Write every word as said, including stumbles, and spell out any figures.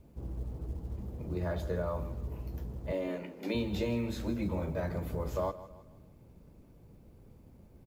We hashed it out. And me and James, we be going back and forth all